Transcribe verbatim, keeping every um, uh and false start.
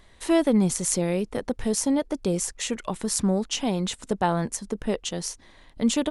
Further necessary that the person at the desk should offer small change for the balance of the purchase, and should